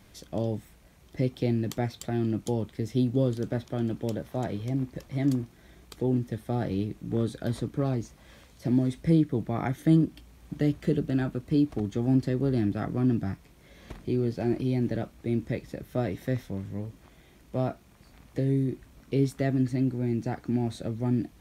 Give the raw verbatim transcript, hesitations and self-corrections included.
of picking the best player on the board, because he was the best player on the board at thirty. Him, him falling to thirty was a surprise to most people, but I think there could have been other people. Javonte Williams at running back, he was, and he ended up being picked at thirty-fifth overall. But do is Devin Singletary and Zach Moss a run